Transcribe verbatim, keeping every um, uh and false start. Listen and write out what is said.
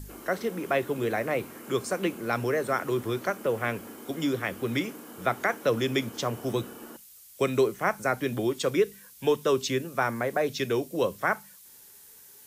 Các thiết bị bay không người lái này được xác định là mối đe dọa đối với các tàu hàng cũng như Hải quân Mỹ và các tàu liên minh trong khu vực. Quân đội Pháp ra tuyên bố cho biết một tàu chiến và máy bay chiến đấu của Pháp